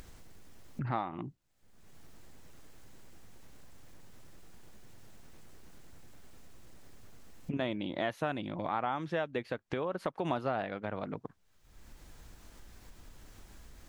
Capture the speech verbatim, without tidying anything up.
हाँ। नहीं नहीं, ऐसा नहीं हो, आराम से आप देख सकते हो और सबको मजा आएगा घर वालों को।